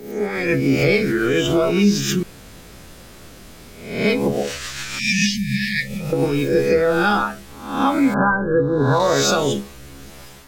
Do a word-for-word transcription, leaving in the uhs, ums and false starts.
My behavior is what leads to people. Believe that they are not. How many times have we held ourselves